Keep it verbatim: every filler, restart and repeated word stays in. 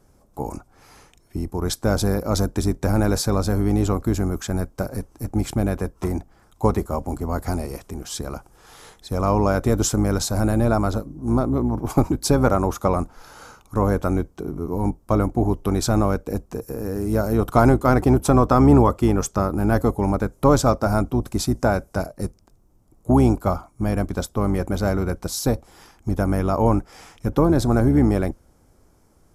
Viipurista. Se asetti sitten hänelle sellaisen hyvin ison kysymyksen, että et, et miksi menetettiin kotikaupunki, vaikka hän ei ehtinyt siellä, siellä olla. Ja tietyssä mielessä hänen elämänsä, mä, mä nyt sen verran uskallan rohjeta, nyt on paljon puhuttu, niin sanoo, että, että, ja jotka ainakin nyt sanotaan minua kiinnostaa ne näkökulmat, että toisaalta hän tutki sitä, että, että kuinka meidän pitäisi toimia, että me säilytettäisiin se, mitä meillä on. Ja toinen semmoinen hyvin mielenkiintoinen